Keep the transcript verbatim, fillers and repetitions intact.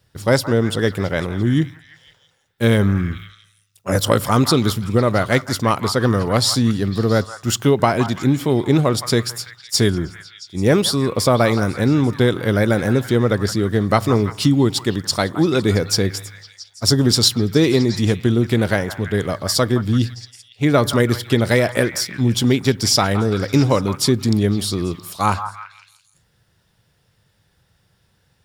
tilfreds med dem, så kan jeg generere nogle nye. Øhm, og jeg tror i fremtiden, hvis vi begynder at være rigtig smarte, så kan man jo også sige, jamen ved du hvad, du skriver bare alt dit info, indholdstekst til din hjemmeside, og så er der en eller anden model, eller et eller andet firma, der kan sige, okay, men hvad for nogle keywords skal vi trække ud af det her tekst? Og så kan vi så smide det ind i de her billedgenereringsmodeller, og så kan vi helt automatisk generere alt multimedia-designet eller indholdet til din hjemmeside fra